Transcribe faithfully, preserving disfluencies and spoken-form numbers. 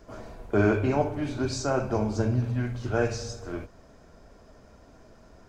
Euh, et en plus de ça, dans un milieu qui reste